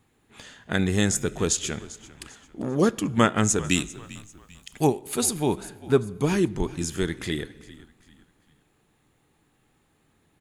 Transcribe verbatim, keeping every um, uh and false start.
And hence the question, what would my answer be? Well, first of all, the Bible is very clear.